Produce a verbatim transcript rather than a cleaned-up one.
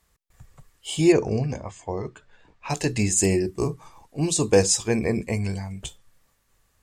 Hier ohne Erfolg, hatte dieselbe umso besseren in England.